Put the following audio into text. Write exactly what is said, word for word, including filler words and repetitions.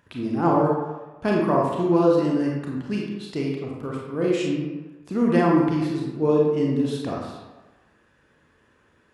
In an hour, Pencroft, who was in a complete state of perspiration, threw down the pieces of wood in disgust.